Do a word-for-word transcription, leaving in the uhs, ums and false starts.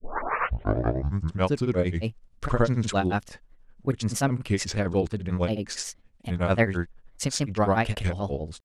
melted away, present left, which in some cases have resulted in lakes, and in others simply dry kettles.